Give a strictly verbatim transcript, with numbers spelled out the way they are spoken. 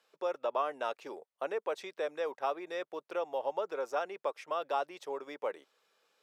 પર દબાણ નાખ્યું અને પછી તેમને ઉઠાવીને પુત્ર મોહમ્મદ રઝાની પક્ષમાં ગાદી છોડવી પડી.